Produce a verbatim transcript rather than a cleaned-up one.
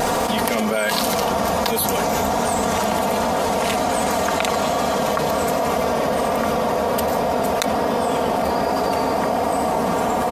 you come back this way.